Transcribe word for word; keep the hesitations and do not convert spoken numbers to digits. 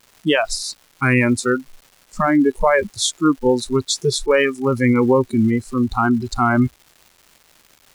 Yes, I answered, trying to quiet the scruples which this way of living awoke in me from time to time.